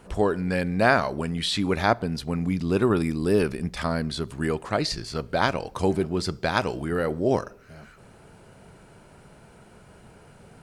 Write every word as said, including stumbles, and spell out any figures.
important than now when you see what happens when we literally live in times of real crisis, a battle. COVID was a battle. We were at war.